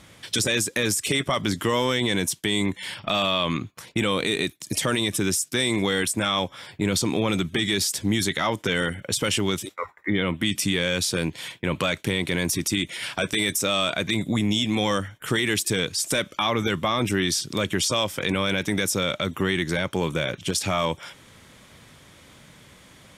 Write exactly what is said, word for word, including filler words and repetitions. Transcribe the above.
just as as K-pop is growing and it's being, um, you know, it, it turning into this thing where it's now, you know, some one of the biggest music out there, especially with, you know, B T S and, you know, Blackpink and N C T. I think it's, uh, I think we need more creators to step out of their boundaries like yourself, you know, and I think that's a, a great example of that, just how